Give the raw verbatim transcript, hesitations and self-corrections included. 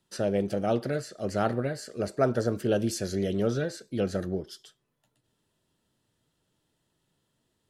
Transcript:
d'entre d'altres, els arbres, les plantes enfiladisses llenyoses i els arbusts.